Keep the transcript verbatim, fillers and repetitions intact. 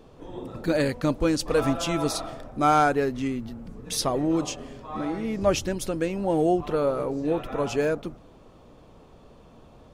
é, campanhas preventivas na área de, de, de saúde, e nós temos também uma outra, um outro projeto